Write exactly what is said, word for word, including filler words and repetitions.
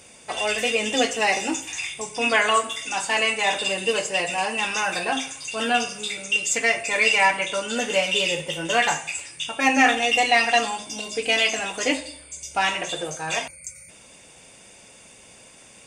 Already വെന്ത് വെച്ചതായിരുന്നു. ഉപ്പും വെള്ളവും മസാലയും ചേർത്ത് വെന്ത് വെച്ചതായിരുന്നു. അത് നമ്മളുണ്ടല്ലോ ഒന്ന് മിക്സിയുടെ ചെറിയ ജാറിലിട്ട് ഒന്ന് ഗ്രൈൻഡ് ചെയ്തെടുത്തിട്ടുണ്ട് കേട്ടോ. അപ്പോൾ എന്താ പറയുക, ഇതെല്ലാം കൂടെ മൂപ്പിക്കാനായിട്ട് നമുക്കൊരു പാൻ അടുപ്പത്ത് വെക്കാവേ.